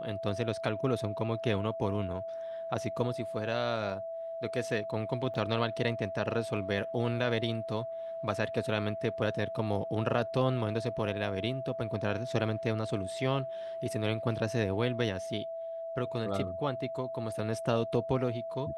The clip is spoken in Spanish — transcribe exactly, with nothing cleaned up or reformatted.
Entonces los cálculos son como que uno por uno, así como si fuera, lo que sé, con un computador normal quiera intentar resolver un laberinto, va a ser que solamente pueda tener como un ratón moviéndose por el laberinto para encontrar solamente una solución y si no lo encuentra se devuelve y así. Pero con el chip Claro. cuántico, como está en un estado topológico,